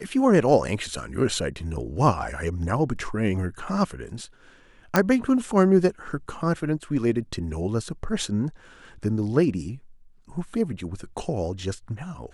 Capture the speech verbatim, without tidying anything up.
If you are at all anxious on your side to know why I am now betraying her confidence, I beg to inform you that her confidence related to no less a person than the lady who favored you with a call just now.